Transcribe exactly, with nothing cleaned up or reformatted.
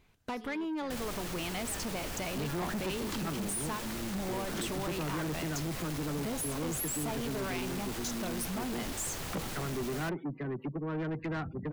By bringing a little of awareness to that daily hobby, you can suck more joy out of it. This is savoring those moments.